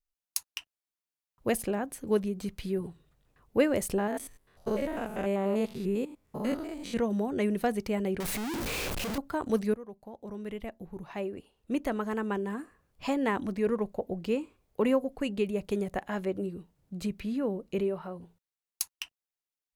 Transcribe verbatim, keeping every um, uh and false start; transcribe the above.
Westlands guthie G P U wi Westlands hũthĩra ya wegi Chiromo na University ya Nairobi hĩtũka mũthiũrũrũko ũrũmĩrĩre Uhuru Highway mita magana mana hena mũthiũrũrũko ũngĩ ũrĩa ũgũkũingĩria Kenyatta Avenue G P U ĩrĩ o hau.